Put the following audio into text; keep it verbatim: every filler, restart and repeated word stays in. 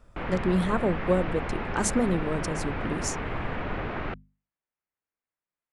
Let me have a word with you, as many words as you please.